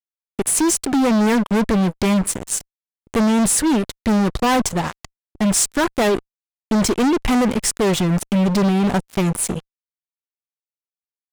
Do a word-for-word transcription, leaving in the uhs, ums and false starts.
It ceased to be a mere grouping of dances, the name suite being applied to that, and struck out into independent excursions in the domain of fancy.